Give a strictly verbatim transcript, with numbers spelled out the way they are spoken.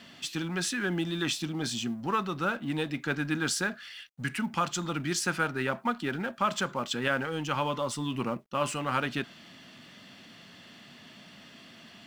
ve millileştirilmesi için. Burada da yine dikkat edilirse bütün parçaları bir seferde yapmak yerine parça parça, yani önce havada asılı duran, daha sonra hareket